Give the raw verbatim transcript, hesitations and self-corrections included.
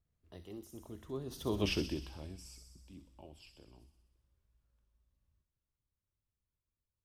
Ergänzen kulturhistorische Details die Ausstellung.